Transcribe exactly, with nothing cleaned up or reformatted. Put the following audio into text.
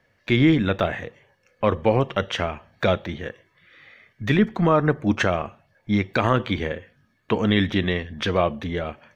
कि ये लता है और बहुत अच्छा गाती है। दिलीप कुमार ने पूछा, ये कहाँ की है? तो अनिल जी ने जवाब दिया,